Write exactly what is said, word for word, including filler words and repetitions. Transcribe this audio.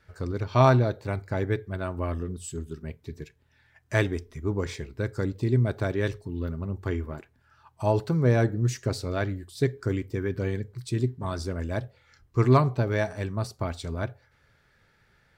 Markaları hala trend kaybetmeden varlığını sürdürmektedir. Elbette bu başarıda kaliteli materyal kullanımının payı var. Altın veya gümüş kasalar, yüksek kalite ve dayanıklı çelik malzemeler, pırlanta veya elmas parçalar,